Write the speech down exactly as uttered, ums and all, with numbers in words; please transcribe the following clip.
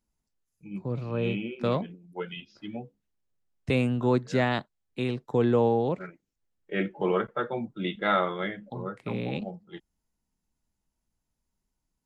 Correcto. Ujú, buenísimo. Tengo Ya. ya el color. Bueno, el color está complicado, ¿eh? El color Ok. está un poco complicado.